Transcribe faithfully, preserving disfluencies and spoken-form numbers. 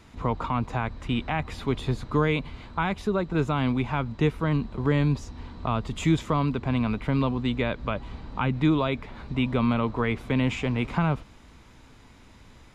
Pro Contact T X, which is great. I actually like the design. We have different rims uh, to choose from depending on the trim level that you get, but I do like the gunmetal gray finish, and they kind of